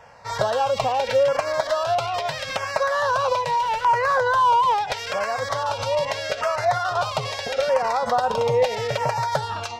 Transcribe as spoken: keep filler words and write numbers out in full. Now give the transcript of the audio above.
দয়ার সাগর দয়ার সাগর দয়া আমারে